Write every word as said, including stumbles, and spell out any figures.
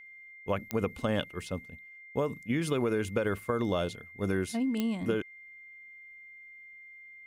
like with a plant or something? Well, usually where there's better fertilizer, where there's Amen. The,